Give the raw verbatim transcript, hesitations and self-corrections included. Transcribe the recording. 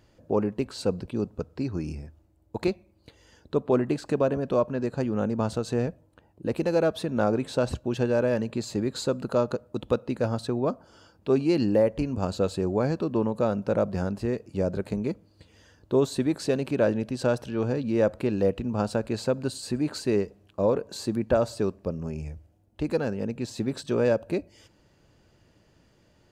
Politics शब्द की उत्पत्ति हुई है। ओके, तो पॉलिटिक्स के बारे में तो आपने देखा यूनानी भाषा से है, लेकिन अगर आपसे नागरिक शास्त्र पूछा जा रहा है यानी कि सिविक्स शब्द का उत्पत्ति कहाँ से हुआ, तो ये लैटिन भाषा से हुआ है। तो दोनों का अंतर आप ध्यान से याद रखेंगे। तो सिविक्स यानी कि राजनीति शास्त्र जो है ये आपके लैटिन भाषा के शब्द सिविक्स से और सिविटास से उत्पन्न हुई है। ठीक है ना, यानी कि सिविक्स जो है आपके